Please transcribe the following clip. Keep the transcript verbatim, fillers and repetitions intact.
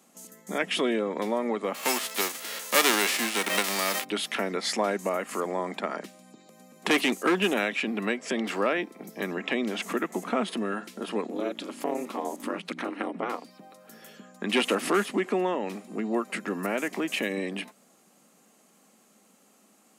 Actually, uh, along with a host of other issues that have been allowed to just kind of slide by for a long time. Taking urgent action to make things right and retain this critical customer is what led to the phone call for us to come help out. In just our first week alone, we worked to dramatically change